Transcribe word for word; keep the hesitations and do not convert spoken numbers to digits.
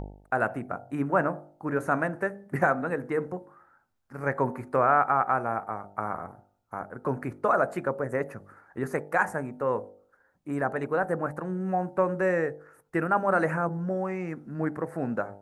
a la tipa. Y bueno, curiosamente, viajando en el tiempo, reconquistó a, a- a la, a, a- a- conquistó a la chica, pues de hecho, ellos se casan y todo. Y la película te muestra un montón de, tiene una moraleja muy, muy profunda.